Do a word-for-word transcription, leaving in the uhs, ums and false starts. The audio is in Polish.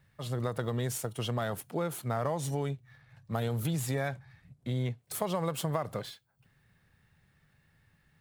ważnych dla tego miejsca, którzy mają wpływ na rozwój, mają wizję i tworzą lepszą wartość.